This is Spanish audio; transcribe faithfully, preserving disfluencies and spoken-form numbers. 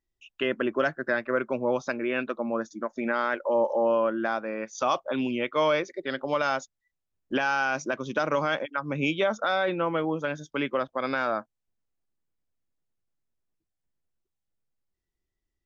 que películas que tengan que ver con juegos sangrientos como Destino Final o, o la de Sub, el muñeco ese que tiene como las, las, la cosita roja en las mejillas. Ay, no me gustan esas películas para nada.